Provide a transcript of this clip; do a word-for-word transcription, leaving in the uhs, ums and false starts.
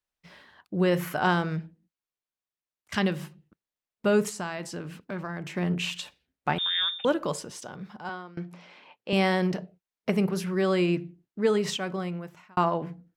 with um, kind of both sides of, of our entrenched political system. Um, and I think was really, really struggling with how